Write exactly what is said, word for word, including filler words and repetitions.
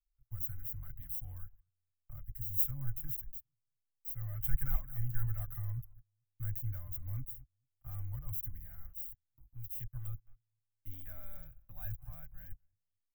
Wes Anderson might be for, uh, because he's so artistic. So uh, check it out, eddie grabber dot com, nineteen dollars a month. Um, what else do we have? We should promote the, uh, the live pod, right?